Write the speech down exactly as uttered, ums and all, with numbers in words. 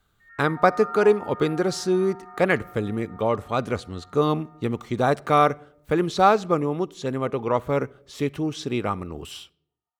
اَمہِ پتہٕ کٔر أمۍ اُپیندرَس سۭتۍ کننڑ فلم گاڈ فادرَس منٛز کٲم، ییٚمیُک ہدایت کار، فلم ساز بنیومُت سنیماٹوگرافر سیتھو سری رامن اوس۔